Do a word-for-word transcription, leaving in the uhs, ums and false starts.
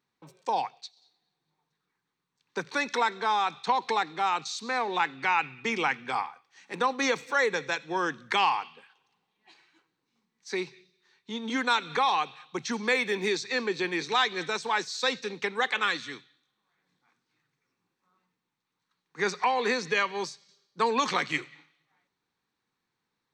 of thought. To think like God, talk like God, smell like God, be like God. And don't be afraid of that word God. See, you're not God, but you're made in his image and his likeness. That's why Satan can recognize you. Because all his devils don't look like you.